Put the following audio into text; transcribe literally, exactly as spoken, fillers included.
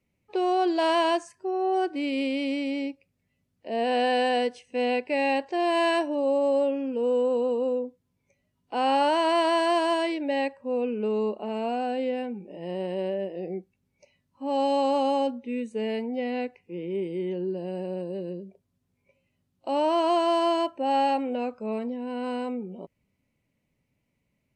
tollászkodik egy fekete holló. Állj meg, holló, állj meg, hadd üzenjek véled. Apámnak, anyámnak,